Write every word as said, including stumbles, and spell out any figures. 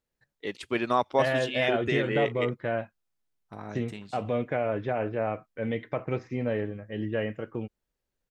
Ele, tipo, ele não aposta o É, é dinheiro o dinheiro da dele. é- é- banca, é. Ah, Sim, a entendi. banca já, já é meio que patrocina ele, né? Ele já entra com